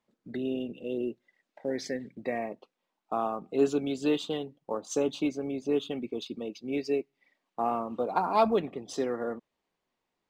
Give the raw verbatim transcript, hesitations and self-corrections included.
being a person that um, is a musician or said she's a musician because she makes music. Um, but I, I wouldn't consider her